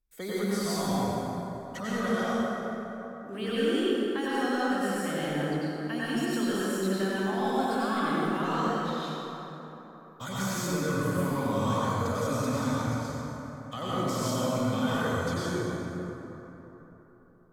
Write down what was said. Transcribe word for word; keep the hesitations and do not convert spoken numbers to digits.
Favorite song? Turn it up. Really? I love this band. I used to listen to them all the time in college. I've seen them perform live a dozen times. I would saw them live too.